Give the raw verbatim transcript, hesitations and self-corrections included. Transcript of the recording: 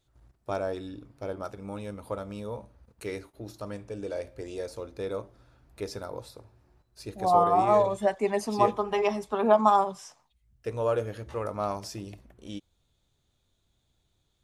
para el, para el matrimonio de mejor amigo, que es justamente el de la despedida de soltero, que es en agosto. Si es que Wow, o sobrevive, sea, tienes un si es- montón de viajes programados. tengo varios viajes programados, sí, y